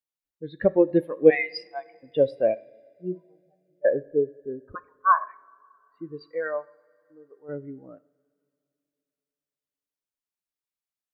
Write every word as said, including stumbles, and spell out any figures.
There's a couple of different ways I can adjust that. Is to, to click and drag. See this arrow? Move it wherever you want.